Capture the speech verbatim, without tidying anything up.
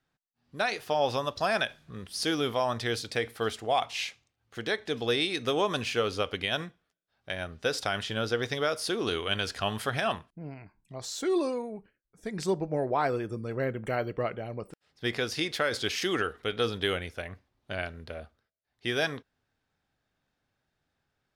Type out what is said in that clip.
Night falls on the planet, and Sulu volunteers to take first watch. Predictably, the woman shows up again, and this time she knows everything about Sulu and has come for him. Hmm. Now, Sulu thinks a little bit more wily than the random guy they brought down with them. It's because he tries to shoot her, but it doesn't do anything. And uh, he then...